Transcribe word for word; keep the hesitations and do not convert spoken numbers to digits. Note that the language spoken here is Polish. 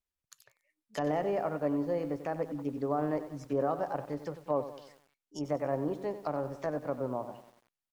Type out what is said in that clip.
Galerie organizuje wystawy indywidualne i zbiorowe artystów polskich i zagranicznych oraz wystawy problemowe.